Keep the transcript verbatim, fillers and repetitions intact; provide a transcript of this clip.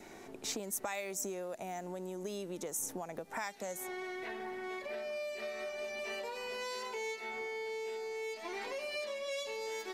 She inspires you, and when you leave, you just want to go practice.